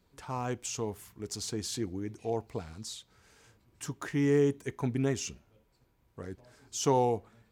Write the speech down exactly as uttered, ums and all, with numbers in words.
types of, let's just say, seaweed or plants to create a combination, right? So